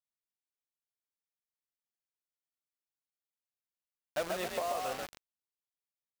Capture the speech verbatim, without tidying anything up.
Heavenly Father,